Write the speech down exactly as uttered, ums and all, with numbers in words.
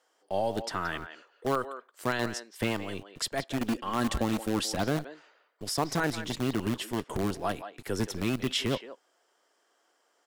all the time. Work, friends, family expect you to be on twenty-four seven. Well, sometimes you just need to reach for a Coors Light because it's made to chill.